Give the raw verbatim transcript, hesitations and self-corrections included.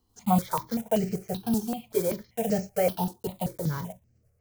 Mannschaftens qualifizieren sich direkt für das Play-off-Viertelfinale.